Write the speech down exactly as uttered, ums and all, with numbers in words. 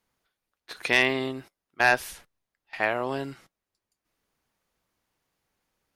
Cocaine, meth, heroin.